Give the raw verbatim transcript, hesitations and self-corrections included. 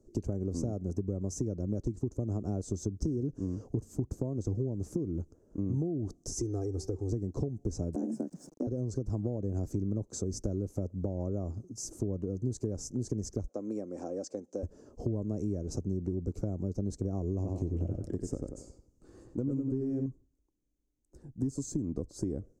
Triangle of Sadness, mm. det börjar man se där. Men jag tycker fortfarande han är så subtil mm. och fortfarande så hånfull mm. mot sina inom citationstecken kompisar. Ja, exakt. Jag hade önskat att han var det i den här filmen också, istället för att bara få nu ska, jag, nu ska ni skratta med mig här. Jag ska inte håna er så att ni blir obekväma, utan nu ska vi alla ha ja, kul här. Exakt. Nej, men det, det är så synd att se